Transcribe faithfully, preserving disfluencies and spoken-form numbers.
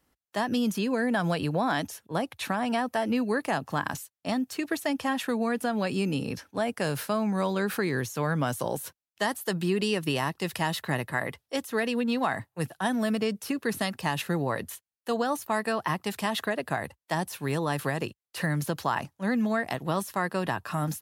That means you earn on what you want, like trying out that new workout class, and two percent cash rewards on what you need, like a foam roller for your sore muscles. That's the beauty of the Active Cash credit card. It's ready when you are, with unlimited two percent cash rewards. The Wells Fargo Active Cash credit card. That's real life ready. Terms apply. Learn more at wells fargo dot com.